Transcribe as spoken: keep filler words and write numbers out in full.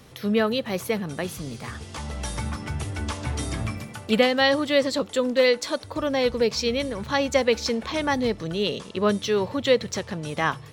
두 명이 발생한 바 있습니다. 이달 말 호주에서 접종될 첫 코로나십구 백신인 화이자 백신 팔만 회분이 이번 주 호주에 도착합니다.